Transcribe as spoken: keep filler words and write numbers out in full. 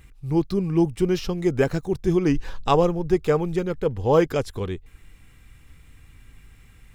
নতুন লোকজনের সঙ্গে দেখা করতে হলেই আমার মধ্যে কেমন যেন একটা ভয় কাজ করে।